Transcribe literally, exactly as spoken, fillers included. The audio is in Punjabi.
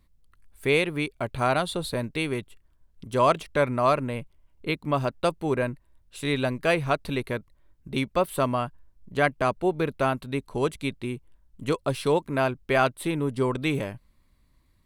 ਫਿਰ ਵੀ ਅਠਾਰਾਂ ਸੌ ਸੈਂਤੀ ਵਿੱਚ, ਜਾਰਜ ਟਰਨੌਰ ਨੇ ਇੱਕ ਮਹੱਤਵਪੂਰਨ ਸ਼੍ਰੀਲੰਕਾਈ ਹੱਥ ਲਿਖਤ ਦੀਪਵਮਸਾ ਜਾਂ ਟਾਪੂ ਬਿਰਤਾਂਤ ਦੀ ਖੋਜ ਕੀਤੀ ਜੋ ਅਸ਼ੋਕ ਨਾਲ ਪਿਆਦਸੀ ਨੂੰ ਜੋੜਦੀ ਹੈ।